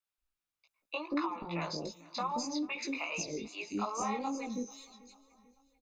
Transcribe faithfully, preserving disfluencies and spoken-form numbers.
In contrast, John's briefcase is a leather with